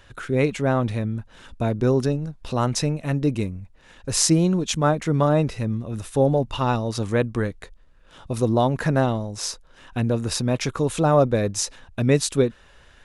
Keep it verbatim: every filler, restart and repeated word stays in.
create round him, by building, planting, and digging, a scene which might remind him of the formal piles of red brick, of the long canals, and of the symmetrical flower beds amidst which